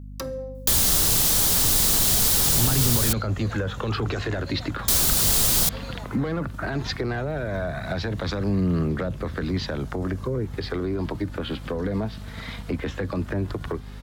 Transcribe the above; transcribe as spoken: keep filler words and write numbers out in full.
Mario Moreno Cantinflas, con su quehacer artístico. Bueno, antes que nada, hacer pasar un rato feliz al público y que se olvide un poquito de sus problemas y que esté contento porque